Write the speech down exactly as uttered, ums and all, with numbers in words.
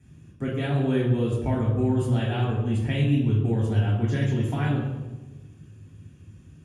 Fred Galloway was part of Boris Night Out, or at least hanging with Boris Night Out, which actually finally